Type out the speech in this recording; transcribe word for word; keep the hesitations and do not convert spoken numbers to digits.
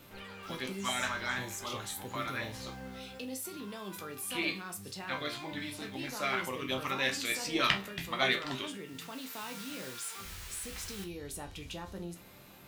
poter fare magari quello che si può fare adesso, che da questo punto di vista di commissare quello che dobbiamo fare adesso è sia magari appunto